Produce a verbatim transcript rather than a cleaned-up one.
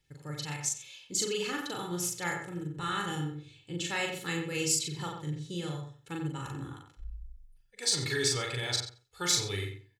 cortex. And so we have to almost start from the bottom and try to find ways to help them heal from the bottom up. I guess I'm curious if I can ask personally,